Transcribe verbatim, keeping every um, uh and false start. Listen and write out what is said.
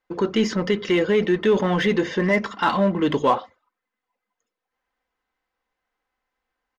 Les côtés sont éclairés de deux rangées de fenêtres à angle droit.